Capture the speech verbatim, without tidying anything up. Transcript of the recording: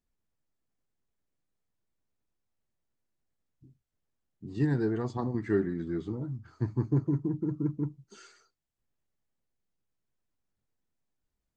Yine de biraz hanım köylüyüz diyorsun ha?